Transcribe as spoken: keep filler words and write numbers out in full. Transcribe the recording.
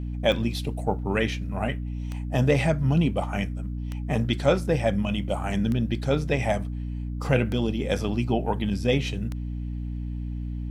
at least a corporation, right? And they have money behind them. And because they have money behind them, and because they have credibility as a legal organization,